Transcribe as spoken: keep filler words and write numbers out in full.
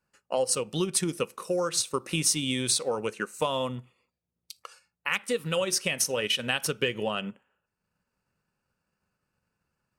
Also, Bluetooth, of course, for P C use or with your phone. Active noise cancellation, that's a big one.